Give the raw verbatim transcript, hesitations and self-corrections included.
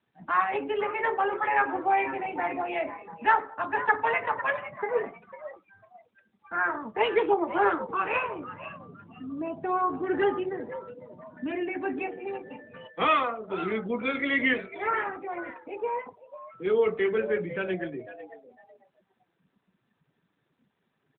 हाँ एक दिन लेके ना मालूम पड़ेगा भूखो है कि नहीं बैठ गई है। जाओ आपका चप्पल है चप्पल। हाँ थैंक यू सो मच। हाँ अरे मैं तो गुड़गल थी ना, मेरे लिए कुछ गिफ्ट नहीं है। हाँ तो गुड़गल के लिए गिफ्ट। हाँ ठीक है ये वो टेबल पे बिछाने के लिए।